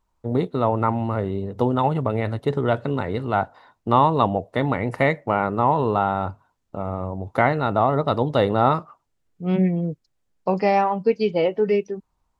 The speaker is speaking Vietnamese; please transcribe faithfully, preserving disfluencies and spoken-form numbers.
Không biết lâu năm thì tôi nói cho bà nghe thôi, chứ thực ra cái này là nó là một cái mảng khác, và nó là ờ, một cái nào đó rất là tốn tiền đó. Ừ, ok, ông cứ chia sẻ tôi đi tôi